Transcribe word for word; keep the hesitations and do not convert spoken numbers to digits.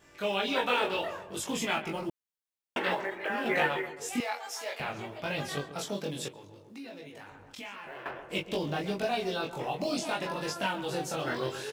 Io vado, scusi un attimo, Luca, stia, stia calmo. Parenzo, ascoltami un secondo. Dì la verità, chiara e tonda agli operai dell'Alcoa. Voi state protestando senza lavoro.